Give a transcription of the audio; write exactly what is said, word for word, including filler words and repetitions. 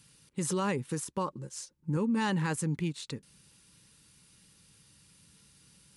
His life is spotless. No man has impeached it.